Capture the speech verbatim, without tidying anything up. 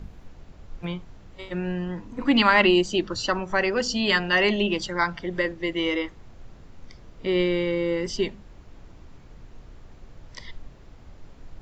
Ehm, E quindi magari sì, possiamo fare così, andare lì che c'è anche il bel vedere. E sì.